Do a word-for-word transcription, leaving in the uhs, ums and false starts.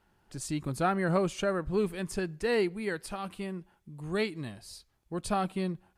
to Sequence. I'm your host, Trevor Plouffe, and today we are talking greatness. We're talking